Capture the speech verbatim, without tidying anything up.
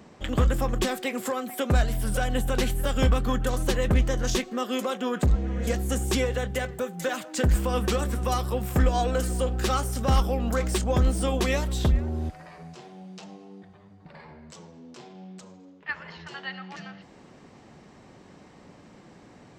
Runde vom kräftigen Front, um ehrlich zu sein, ist da nichts darüber. Gut außer der Beat, das schickt mal rüber, Dude. Jetzt ist jeder, der bewertet, verwirrt. Warum Flawless so krass, warum Rix One so weird? Also ich finde deine Runde